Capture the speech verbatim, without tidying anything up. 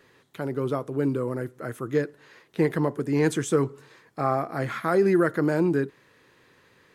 kind of goes out the window, and I, I forget, can't come up with the answer. So uh, I highly recommend that